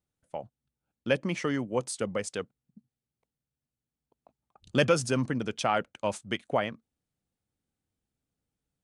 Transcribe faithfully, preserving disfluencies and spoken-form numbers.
Let me show you what step by step. Let us jump into the chart of Bitcoin.